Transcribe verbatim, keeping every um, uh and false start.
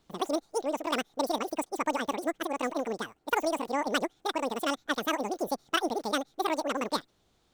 El régimen incluido su programa de misiones balísticos y su apoyo al terrorismo, aseguró Trump en un comunicado. Estados Unidos se retiró en mayo del acuerdo internacional alcanzado en dos mil quince para impedir que Irán desarrolle una bomba nuclear.